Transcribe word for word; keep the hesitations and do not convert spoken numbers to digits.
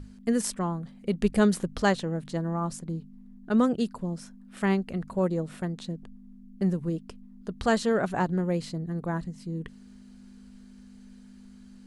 In the strong, it becomes the pleasure of generosity. Among equals, frank and cordial friendship. In the weak, the pleasure of admiration and gratitude.